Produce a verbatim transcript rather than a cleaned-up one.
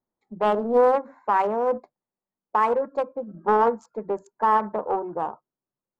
Berlier fired pyrotechnic bolts to discard the Olga.